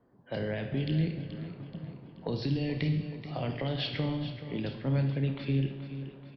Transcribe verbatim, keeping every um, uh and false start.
A rapidly oscillating ultra-strong electromagnetic field